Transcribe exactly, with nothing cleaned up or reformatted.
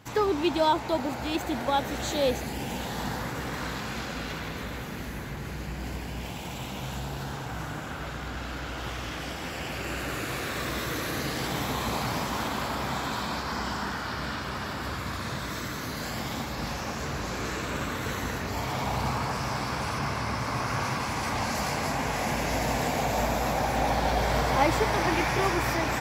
Тут видео автобус двести двадцать шесть. А еще там электробусы.